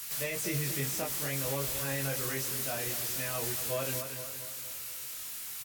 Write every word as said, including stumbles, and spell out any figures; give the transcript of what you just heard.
Nancy, who's been suffering a lot of pain over recent days, is now with God.